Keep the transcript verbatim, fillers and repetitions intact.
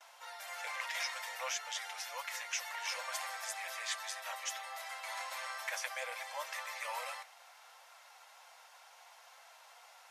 Εμπλουτίζουμε τη γνώση μας για το Θεό και θα εξοπλιζόμαστε με τις διαθέσιμες δυνάμεις Του. Κάθε μέρα λοιπόν την ίδια ώρα